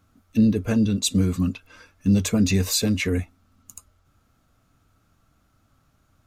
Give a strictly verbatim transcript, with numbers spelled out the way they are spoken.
independence movement in the twentieth century.